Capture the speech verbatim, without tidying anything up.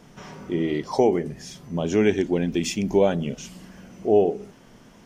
eh, jóvenes mayores de cuarenta y cinco años o